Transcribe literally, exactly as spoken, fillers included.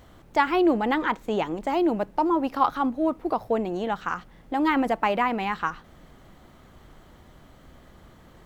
จะให้หนูมานั่งอัดเสียงจะให้หนูต้องมาวิเคราะห์คำพูดพูดกับคนอย่างนี้เหรอคะแล้วงานมันจะไปได้ไหมอะคะ